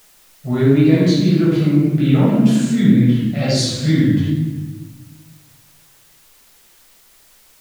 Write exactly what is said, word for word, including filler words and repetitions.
where we're going to be looking beyond food as food.